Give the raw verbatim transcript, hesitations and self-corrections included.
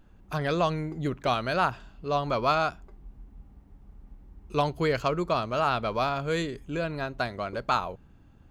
อ่ะงั้นลองหยุดก่อนไหมล่ะลองแบบว่าลองคุยกับเขาดูก่อนไหมล่ะแบบว่าเฮ้ยเลื่อนงานแต่งก่อนได้เปล่า